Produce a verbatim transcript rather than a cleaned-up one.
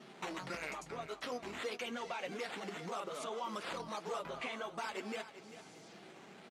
My brother told me, say, can't nobody mess with his brother. So I'ma show my brother, can't nobody mess with his brother.